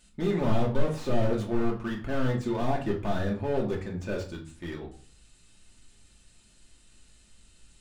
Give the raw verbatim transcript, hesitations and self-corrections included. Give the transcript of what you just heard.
Meanwhile, both sides were preparing to occupy and hold the contested field.